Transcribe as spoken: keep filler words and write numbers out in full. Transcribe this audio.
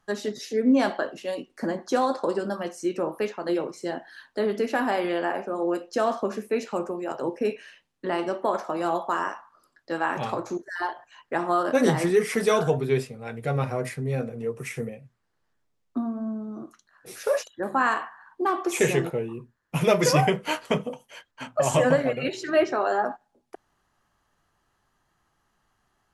是吃面本身，可能浇头就那么几种，非常的有限。但是对上海人来说，我浇头是非常重要的。我可以来个爆炒腰花，对吧？啊，炒猪肝，然后那你直接吃浇头不就行了？你干嘛还要吃面呢？你又不吃面。嗯，说实话，那不确实行。可以，那不行。不行的哦，好的。原因是为什么呢？